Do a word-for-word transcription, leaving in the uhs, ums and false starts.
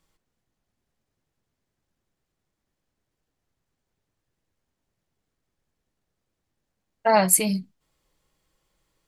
Ah, sí.